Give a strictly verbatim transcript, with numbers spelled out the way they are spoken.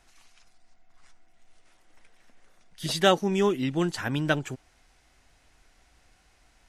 기시다 후미오 일본 자민당 총